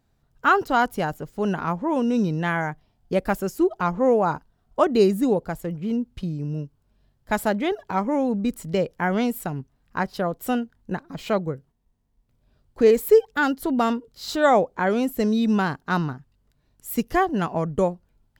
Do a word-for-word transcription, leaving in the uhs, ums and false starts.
Anto atiasefo na ahoro no nyinara ye kasasu ahoro a odezi wo kasadwin pii mu. Kasadwin ahoro bi te de arensam, akyerɛwten na ahwagor. Kwesi Antobam kyerɛw arensam yi ma ama. Sika na odo